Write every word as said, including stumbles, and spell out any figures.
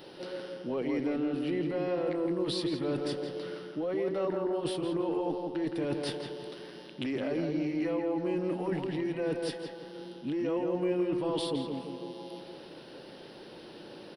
وإذا الجبال نسفت وإذا الرسل أقتت لأي يوم أجلت ليوم الفصل